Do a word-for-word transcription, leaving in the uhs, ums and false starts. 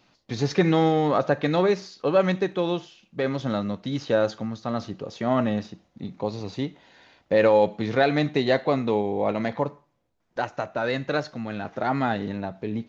Pues es que no, hasta que no ves, obviamente todos vemos en las noticias cómo están las situaciones y, y cosas así, pero pues realmente ya cuando a lo mejor hasta te adentras como en la trama y en la película